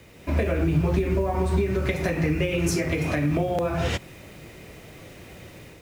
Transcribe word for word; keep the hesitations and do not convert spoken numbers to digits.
pero al mismo tiempo vamos viendo que está en tendencia, que está en moda.